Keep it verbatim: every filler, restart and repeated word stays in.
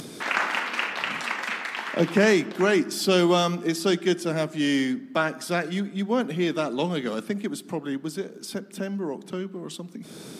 Okay, great. So um, it's so good to have you back. Zach, you, you weren't here that long ago. I think it was probably, was it September, October or something?